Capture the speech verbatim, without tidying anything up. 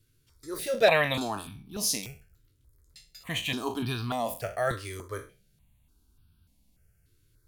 You'll feel better in the morning. You'll see. Christian opened his mouth to argue, but